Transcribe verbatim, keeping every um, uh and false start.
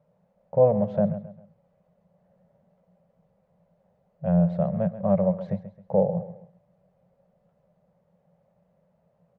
kolmosen. Saamme arvoksi K.